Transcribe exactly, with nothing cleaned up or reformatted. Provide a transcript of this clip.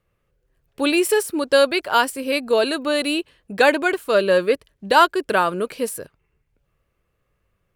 پُلیٖسس مُطٲبِق آسِہے گولہٕ بٲری گڑبڑ پھٔہلٲوِتھ ڈاكہٕ تراونُک حِصہٕ ۔